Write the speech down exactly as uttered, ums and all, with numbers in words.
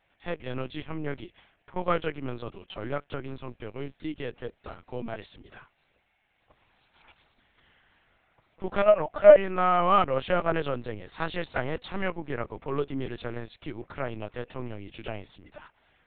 핵 에너지 협력이 포괄적이면서도 전략적인 성격을 띠게 됐다고 말했습니다. 북한은 우크라이나와 러시아 간의 전쟁에 사실상의 참여국이라고 볼로디미르 젤렌스키 우크라이나 대통령이 주장했습니다.